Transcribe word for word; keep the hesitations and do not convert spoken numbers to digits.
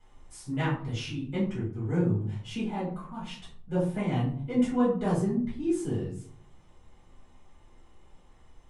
snapped as she entered the room. She had crushed the fan into a dozen pieces.